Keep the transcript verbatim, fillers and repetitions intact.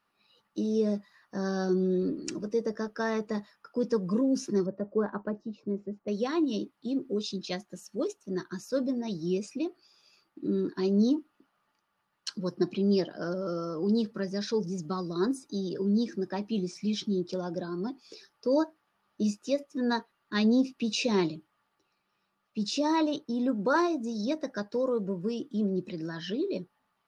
И э, вот это какая-то, какое-то грустное, вот такое апатичное состояние им очень часто свойственно, особенно если э, они... Вот, например, у них произошел дисбаланс, и у них накопились лишние килограммы, то, естественно, они в печали. В печали, и любая диета, которую бы вы им не предложили,